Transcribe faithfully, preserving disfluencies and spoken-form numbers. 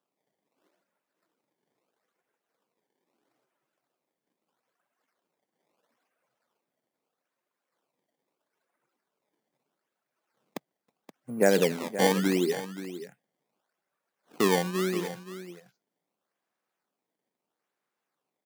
Ya le tengo, ya envidia, envidia. Sí, envidia, envidia.